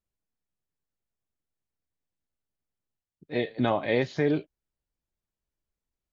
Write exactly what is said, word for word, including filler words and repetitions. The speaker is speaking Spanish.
Eh, no, es el